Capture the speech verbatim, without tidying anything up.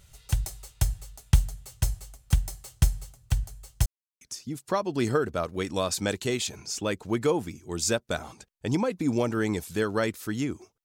You've probably heard about weight loss medications like Wegovy or Zepbound, and you might be wondering if they're right for you.